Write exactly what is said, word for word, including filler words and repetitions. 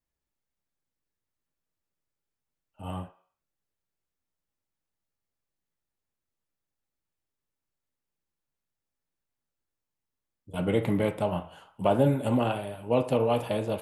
اه. لا، بريكنج باد طبعا. وبعدين هما والتر وايت هيظهر